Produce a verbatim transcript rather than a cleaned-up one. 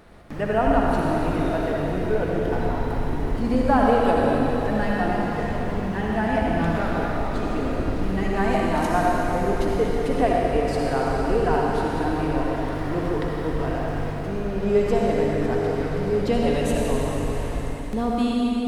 လက်ပံတော်ချင်းတွေပတ်သက်ပြီးပြောလို့ထားတာဒီဒေသလေးတော့နိုင်ငံနိုင်ငံရဲ့အနာဂတ်ကိုကြည့်ပြီးနိုင်ငံရဲ့အနာဂတ်ကိုဘယ်လိုဖြစ်ဖြစ်ထိုက်တယ်ဆိုတာကိုလေ့လာရှင်းပြပြီးတော့လုပ်ဖို့လုပ်ပါလားဒီရွေးချက်နဲ့ပဲလုပ်တာဒီရွေးချက်နဲ့ပဲဆက်ဖို့နောက်ပြီး